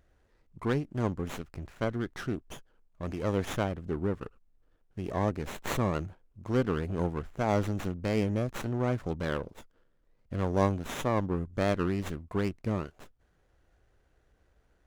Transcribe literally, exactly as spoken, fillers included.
Great numbers of Confederate troops on the other side of the river, the August sun glittering over thousands of bayonets and rifle barrels, and along the somber batteries of great guns.